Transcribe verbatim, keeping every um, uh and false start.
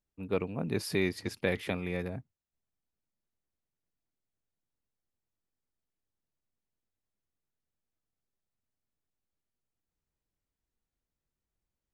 करूंगा जिससे इस चीज़ पे एक्शन लिया जाए।